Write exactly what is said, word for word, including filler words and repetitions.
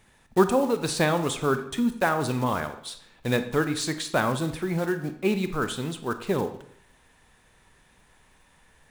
We're told that the sound was heard two thousand miles and that thirty-six thousand three hundred eighty persons were killed.